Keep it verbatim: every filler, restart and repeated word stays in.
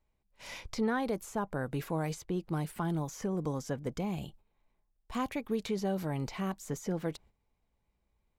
Tonight at supper, before I speak my final syllables of the day, Patrick reaches over and taps the silver